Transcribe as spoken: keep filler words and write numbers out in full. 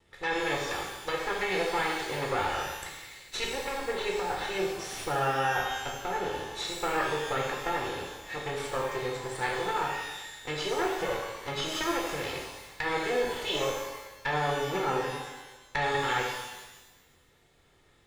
Not a millstone, like something you would find in a grotto. She picked up and she thought she saw a bunny. She thought it looked like a bunny had been sculpted into the side of the rock, and she liked it, and she showed it to me. And I didn't see it, and I was young, and I